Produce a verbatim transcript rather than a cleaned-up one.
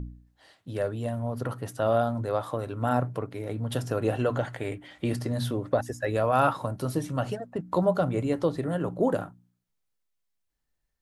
y habían otros que estaban debajo del mar, porque hay muchas teorías locas que ellos tienen sus bases ahí abajo. Entonces, imagínate cómo cambiaría todo, sería una locura.